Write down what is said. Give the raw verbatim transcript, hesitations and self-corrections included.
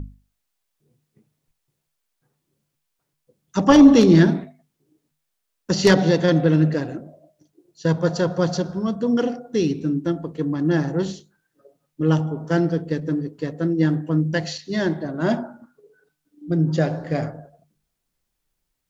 Apa intinya? Kesiapsiagaan bela negara. Sahabat-sahabat semua tuh ngerti tentang bagaimana harus melakukan kegiatan-kegiatan yang konteksnya adalah menjaga